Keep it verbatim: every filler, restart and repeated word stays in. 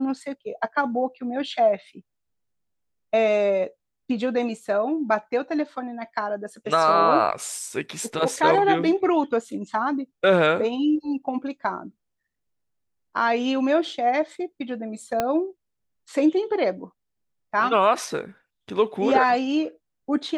não sei o quê. Acabou que o meu chefe é, pediu demissão, bateu o telefone na cara dessa pessoa. Nossa, que situação, o cara era viu? Bem bruto, assim, sabe? Uhum. Bem complicado. Aí o meu chefe pediu demissão sem ter emprego, tá? Nossa, que loucura. E aí o Tiago